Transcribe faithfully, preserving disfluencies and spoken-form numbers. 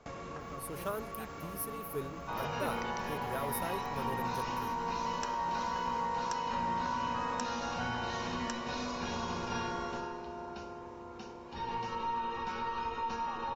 सुशांत की तीसरी फिल्म अड्डा एक व्यावसायिक मनोरंजक थी।